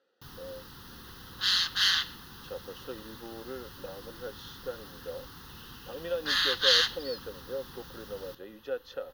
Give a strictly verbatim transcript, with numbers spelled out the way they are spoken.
네. 자, 벌써 일부를 마무리할 시간입니다. 박민아님께서 청해 주셨는데요. 브로콜리 너마저 유자차